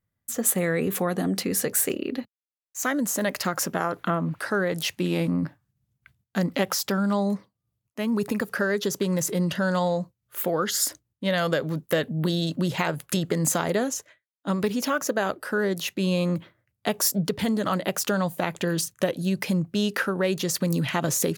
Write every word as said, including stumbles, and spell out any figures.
necessary for them to succeed. Simon Sinek talks about um, courage being an external thing. We think of courage as being this internal force, you know, that that we we have deep inside us. Um, but he talks about courage being ex- dependent on external factors, that you can be courageous when you have a safe